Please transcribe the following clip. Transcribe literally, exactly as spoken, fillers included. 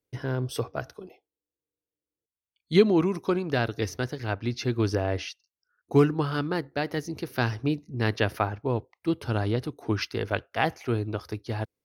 هم صحبت کنیم. یه مرور کنیم در قسمت قبلی چه گذشت. گل محمد بعد از اینکه فهمید نجف ارباب دو تا رعیت رو کشته و قتل رو انداخته گردن